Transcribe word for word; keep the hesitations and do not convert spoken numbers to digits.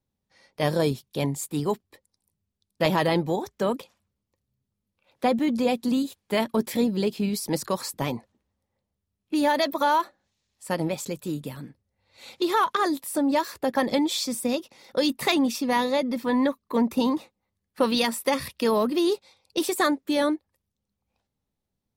der røyken stig opp. De hadde en båt òg. De bodde i et lite og trivelig hus med skorstein. Vi har det bra, sa den vesle tigeren. Vi har alt som hjertet kan ønske seg, og vi trenger ikke være redde for noen ting, for vi er sterke òg, vi, ikke sant, Bjørn?